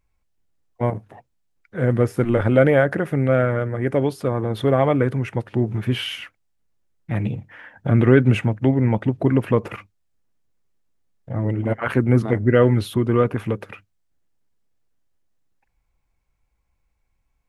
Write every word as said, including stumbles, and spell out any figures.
اه. آه، بس اللي خلاني اكرف ان لما جيت ابص على سوق العمل لقيته مش مطلوب، مفيش يعني. اندرويد مش مطلوب، المطلوب كله فلاتر، او اللي اخد نسبة كبيرة قوي من السوق دلوقتي فلاتر.